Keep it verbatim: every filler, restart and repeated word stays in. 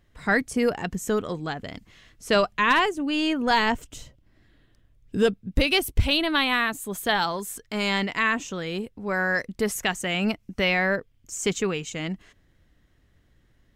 Part two, episode eleven. So as we left the biggest pain in my ass, Lascelles and Ashley were discussing their situation.